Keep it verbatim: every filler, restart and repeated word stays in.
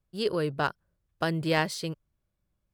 ꯑꯣꯏꯕ ꯄꯥꯟꯗ꯭ꯌꯁꯤꯡ